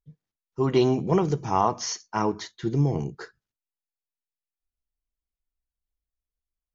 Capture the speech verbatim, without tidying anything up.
holding one of the parts out to the monk.